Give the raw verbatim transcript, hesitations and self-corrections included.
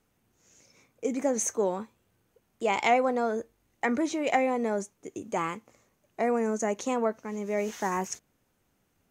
It's because of school. Yeah, everyone knows. I'm pretty sure everyone knows that. Everyone knows I can't work on it very fast.